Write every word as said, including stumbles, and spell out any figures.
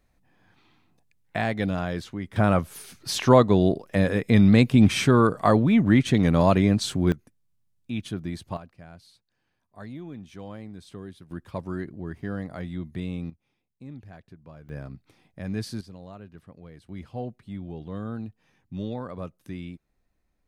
agonize, we kind of struggle in making sure, are we reaching an audience with each of these podcasts? Are you enjoying the stories of recovery we're hearing? Are you being impacted by them? And this is in a lot of different ways. We hope you will learn more about the